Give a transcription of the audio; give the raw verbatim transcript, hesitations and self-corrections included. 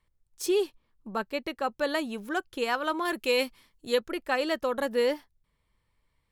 ச்சீ, bucket, cup எல்லாம் இவ்ளோ கேவலமா இருக்கே, எப்படி கைல தொடறது?